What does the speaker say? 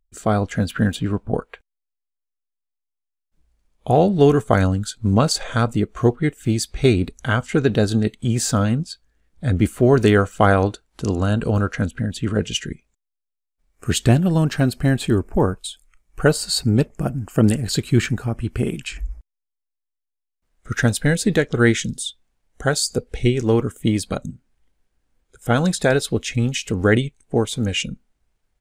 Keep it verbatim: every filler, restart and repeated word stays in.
File Transparency Report. All loader filings must have the appropriate fees paid after the designatee signs and before they are filed to the Landowner Transparency Registry. For standalone transparency reports, press the Submit button from the execution copy page. For transparency declarations, press the Pay Loader Fees button. The filing status will change to Ready for Submission.